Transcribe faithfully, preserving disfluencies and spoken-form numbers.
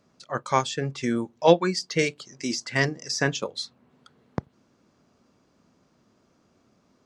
are cautioned to always take these ten essentials.